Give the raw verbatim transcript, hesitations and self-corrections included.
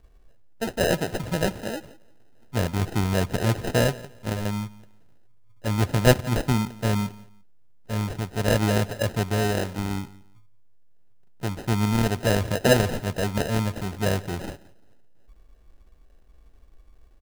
Ja, dus toen met de F-set en, en je verwerkt misschien een, een secretaria F E D die functioneren tegen elf, wat eigenlijk de enigszins juist is.